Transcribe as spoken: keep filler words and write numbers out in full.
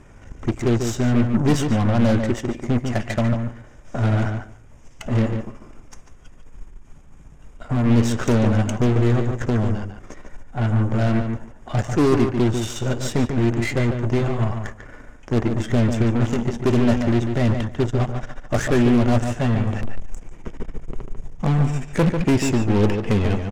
because um, this one I noticed it can catch on uh, yeah, on this corner or the other corner, and um, I thought it was uh, simply the shape of the arc that it was going through, and I think this bit of metal is bent, because I'll, I'll show you what I've found. I've got a piece of wood here,